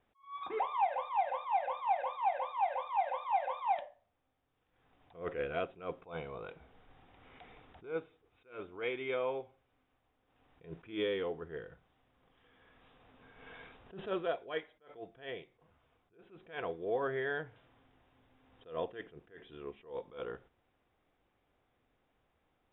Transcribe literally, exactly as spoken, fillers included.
Okay, that's enough playing with it. This says radio and P A over here. This has that white speckled paint. This is kind of wore here. So I'll take some pictures, it'll show up better.